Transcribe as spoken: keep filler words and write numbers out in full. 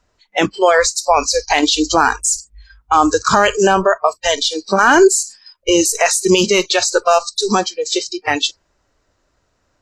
employer-sponsored pension plans. Um, the current number of pension plans is estimated just above two hundred fifty pension